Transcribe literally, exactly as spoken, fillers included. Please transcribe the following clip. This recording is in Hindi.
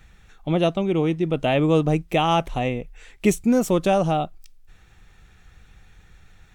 और मैं चाहता हूँ कि रोहित ही बताए, बिकॉज भाई क्या था ये, किसने सोचा था